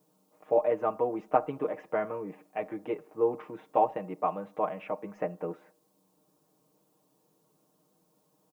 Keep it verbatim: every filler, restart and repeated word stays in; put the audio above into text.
For example, we're starting to experiment with aggregate flow through stores and department store and shopping centers.